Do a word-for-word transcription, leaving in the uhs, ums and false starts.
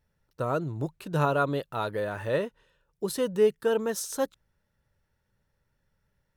भुगतान मुख्यधारा में आ गया है, उसे देख कर मैं सच